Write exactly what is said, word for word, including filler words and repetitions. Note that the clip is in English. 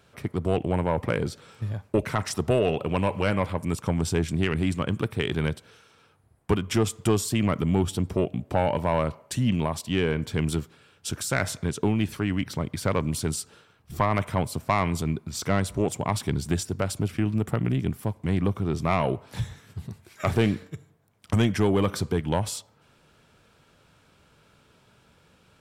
kick the ball to one of our players yeah. or catch the ball, and we're not we're not having this conversation here and he's not implicated in it. But it just does seem like the most important part of our team last year in terms of success, and it's only three weeks, like you said, Adam, since fan accounts of fans and Sky Sports were asking, is this the best midfield in the Premier League? And fuck me, look at us now. I think I think Joe Willock's a big loss.